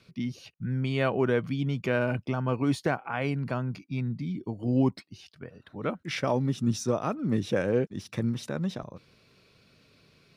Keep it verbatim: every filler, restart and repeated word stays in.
dich mehr oder weniger glamourös der Eingang in die Rotlichtwelt, oder? Schau mich nicht so an, Michael. Ich kenne mich da nicht aus.